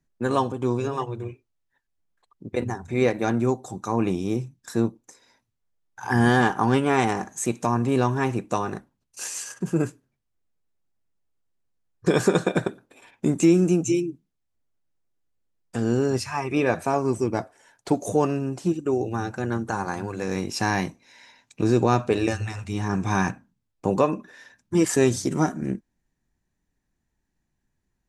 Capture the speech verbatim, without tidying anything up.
งั้นลองไปดูพี่ต้องลองไปดูเป็นหนังพีเรียดย้อนยุคของเกาหลีคืออ่าเอาง่ายๆอ่ะสิบตอนพี่ร้องไห้สิบตอนอ่ะ จริงๆจริงๆเออใช่พี่แบบเศร้าสุดๆแบบทุกคนที่ดูมาก็น้ำตาไหลหมดเลยใช่รู้สึกว่าเป็นเรื่องหนึ่งที่ห้ามพลาดผมก็ไม่เคยคิดว่า